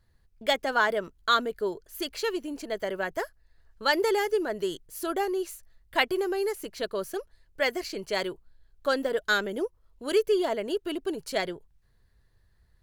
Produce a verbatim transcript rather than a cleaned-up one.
గత వారం ఆమెకు శిక్ష విధించిన తరువాత, వందలాది మంది సూడానీస్ కఠినమైన శిక్ష కోసం ప్రదర్శించారు, కొందరు ఆమెను ఉరితీయాలని పిలుపునిచ్చారు.